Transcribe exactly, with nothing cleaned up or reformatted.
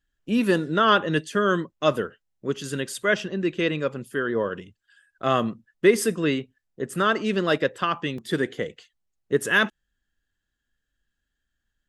even not in the term other, which is an expression indicating of inferiority. Um, basically, it's not even like a topping to the cake. It's absolutely